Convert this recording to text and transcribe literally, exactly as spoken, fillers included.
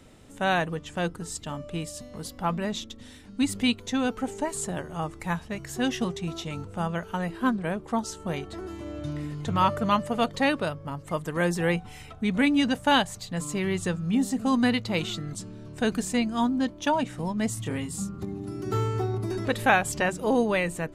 Third, which focused on peace, was published, we speak to a professor of Catholic social teaching, Father Alejandro Crosthwaite. To mark the month of October, month of the Rosary, we bring you the first in a series of musical meditations focusing on the joyful mysteries. But first, as always at